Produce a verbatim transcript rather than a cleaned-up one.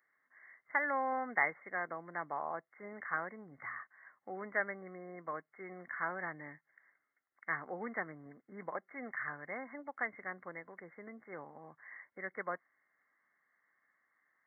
샬롬, 날씨가 너무나 멋진 가을입니다. 오은자매님이 멋진 가을 하늘, 아, 오은자매님, 이 멋진 가을에 행복한 시간 보내고 계시는지요? 이렇게 멋